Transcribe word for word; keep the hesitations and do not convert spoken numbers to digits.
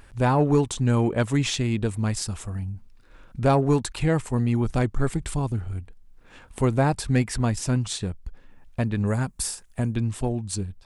Thou wilt know every shade of my suffering. Thou wilt care for me with thy perfect fatherhood, for that makes my sonship, and enwraps and enfolds it.